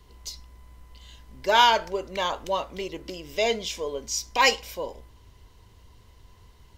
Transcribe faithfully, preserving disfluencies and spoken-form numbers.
God would not want me to be vengeful and spiteful.